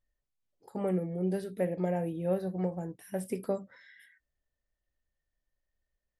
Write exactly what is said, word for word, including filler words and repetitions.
como en un mundo súper maravilloso, como fantástico.